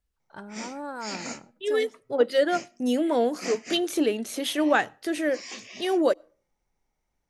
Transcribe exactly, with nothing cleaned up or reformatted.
啊，因为就我觉得柠檬和冰淇淋其实晚就是因为我